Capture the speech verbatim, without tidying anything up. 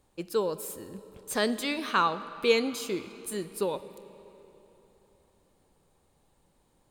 作词陈君豪，编曲制作。